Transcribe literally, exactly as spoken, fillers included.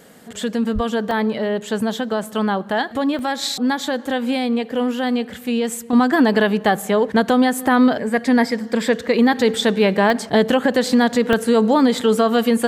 przy tym wyborze dań przez naszego astronautę, ponieważ nasze trawienie, krążenie krwi jest wspomagane grawitacją, natomiast tam zaczyna się to troszeczkę inaczej przebiegać, trochę też inaczej pracują błony śluzowe, więc